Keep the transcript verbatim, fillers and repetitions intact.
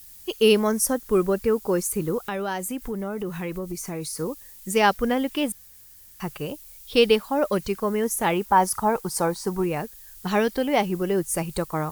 এই মঞ্চত পূৰ্বতেও কৈছিলোঁ আৰু আজি পুনৰ দোহাৰিব বিচাৰিছোঁ যে আপোনালোকে থাকে সেই দেশৰ অতি কমেও চাৰি পাঁচ ঘৰ ওচৰ চুবুৰীয়াক ভাৰতলৈ আহিবলৈ উৎসাহিত কৰক।